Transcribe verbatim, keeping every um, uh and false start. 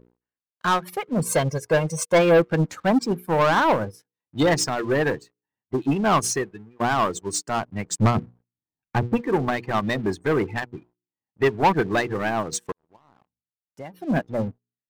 Our fitness center's going to stay open twenty-four hours. Yes, I read it. The email said the new hours will start next month. I think it'll make our members very happy. They've wanted later hours for a while. Definitely.